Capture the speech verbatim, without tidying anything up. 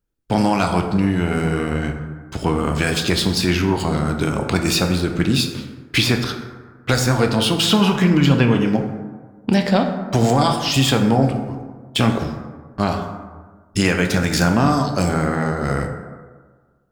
pendant la retenue euh, pour euh, vérification de séjour euh, de, auprès des services de police, puisse être placé en rétention sans aucune mesure d'éloignement. D'accord. Pour voir si sa demande tient le coup. Voilà. Et avec un examen... Euh,